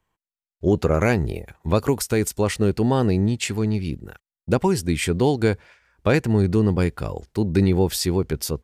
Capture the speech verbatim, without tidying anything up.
Утро раннее, вокруг стоит сплошной туман и ничего не видно. До поезда еще долго, поэтому иду на Байкал. Тут до него всего пятьсот